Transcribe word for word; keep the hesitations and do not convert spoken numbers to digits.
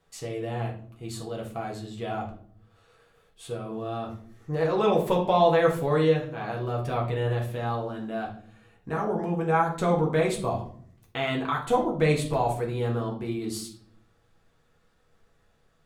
say that, he solidifies his job. So uh, a little football there for you. I love talking N F L. And uh, now we're moving to October baseball. And October baseball for the M L B is